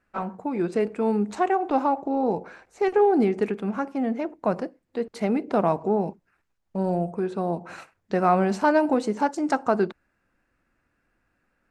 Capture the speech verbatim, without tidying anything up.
않고 요새 좀 촬영도 하고 새로운 일들을 좀 하기는 해봤거든? 근데 재밌더라고. 어, 그래서 내가 아무래도 사는 곳이 사진 작가들도